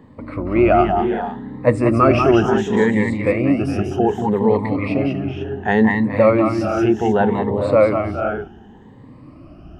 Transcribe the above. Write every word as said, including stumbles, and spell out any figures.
a career. As emotional as this journey has been, the support from the Royal Commission and those people that have also